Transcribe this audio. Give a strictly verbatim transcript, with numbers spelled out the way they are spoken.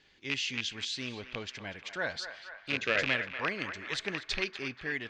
issues we're seeing with post-traumatic stress and right. traumatic brain injury. It's going to take a period of